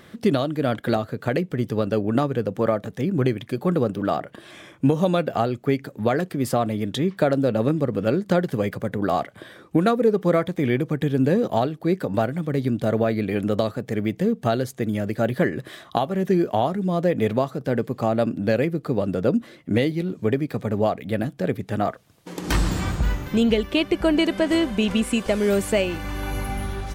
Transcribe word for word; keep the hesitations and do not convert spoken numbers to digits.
இருபத்தி நான்கு நாட்களாக கடைபிடித்து வந்த உண்ணாவிரத போராட்டத்தை முடிவிற்கு கொண்டு வந்துள்ளார். முகமது அல் குயிக் வழக்கு விசாரணையின்றி கடந்த நவம்பர் முதல் தடுத்து வைக்கப்பட்டுள்ளார். உண்ணாவிரத போராட்டத்தில் ஈடுபட்டிருந்த அல் குயிக் மரணமடையும் தருவாயில் இருந்ததாக தெரிவித்த பாலஸ்தீனிய அதிகாரிகள் அவரது ஆறு மாத நிர்வாக தடுப்பு காலம் நிறைவுக்கு வந்ததும் மேயில் விடுவிக்கப்படுவார் என தெரிவித்தனர். நீங்கள் கேட்டுக்கொண்டிருப்பது பிபிசி தமிழோசை.